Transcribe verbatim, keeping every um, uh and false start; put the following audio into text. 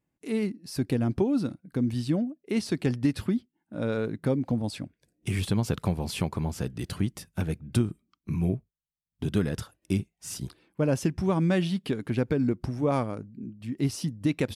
et ce qu'elle impose comme vision et ce qu'elle détruit euh, comme convention. Et justement, cette convention commence à être détruite avec deux mots de deux lettres, et si. Voilà, c'est le pouvoir magique que j'appelle le pouvoir du et si décapsulé.